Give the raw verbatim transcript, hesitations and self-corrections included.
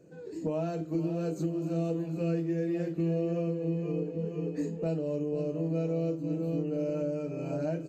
با هر کدوم از روزا میخوای گریه کن، من آروم آروم برات میخونم.